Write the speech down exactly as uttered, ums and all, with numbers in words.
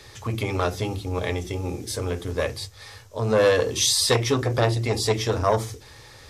quickening my thinking or anything similar to that. On the sexual capacity and sexual health,